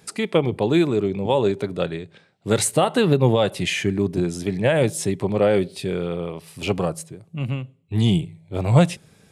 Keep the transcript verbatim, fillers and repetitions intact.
скипами, палили, руйнували і так далі. Верстати винуваті, що люди звільняються і помирають в жебратстві? Угу. Ні. Винуваті